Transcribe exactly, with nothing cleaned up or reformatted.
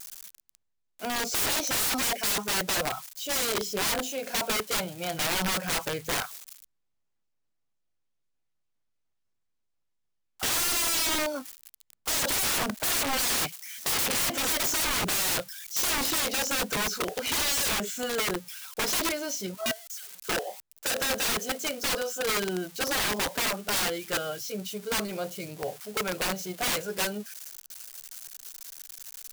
嗯，所以喜欢喝咖啡对吧？去喜欢去咖啡店里面然后喝咖啡这样。哦，我觉得很棒哎！那你可以直接说你的兴趣就是独处，因为也是我兴趣是喜欢静坐。对对对，其实静坐就是就是我非常大的一个兴趣，不知道你有没有听过？不过没关系，它也是跟